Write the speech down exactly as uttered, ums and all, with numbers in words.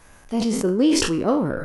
That is the least we owe her.